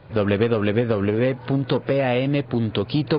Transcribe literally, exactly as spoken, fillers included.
w w w punto p a m punto quito